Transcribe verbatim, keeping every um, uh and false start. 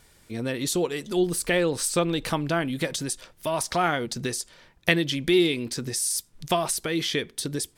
And then you sort of, all the scales suddenly come down. You get to this vast cloud, to this energy being, to this vast spaceship, to this